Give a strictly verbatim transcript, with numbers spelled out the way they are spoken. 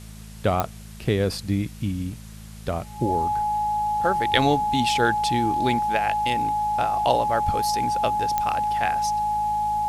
dot k s d e dot org. Perfect, and we'll be sure to link that in uh, all of our postings of this podcast.